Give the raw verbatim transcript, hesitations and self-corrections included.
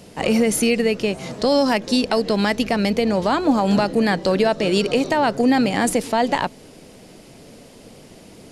Es decir, de que todos aquí automáticamente no vamos a un vacunatorio a pedir, esta vacuna me hace falta.